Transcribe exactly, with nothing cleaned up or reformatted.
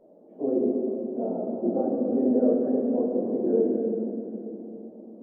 uh, designed some new aerotransport configurations.